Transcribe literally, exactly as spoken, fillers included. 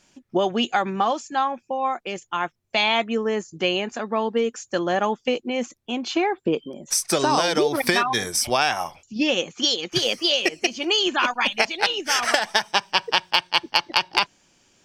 What we are most known for is our fabulous dance aerobics, stiletto fitness, and chair fitness. Stiletto so we fitness. Known- wow. Yes, yes, yes, yes. Is your knees all right? Is your knees all right?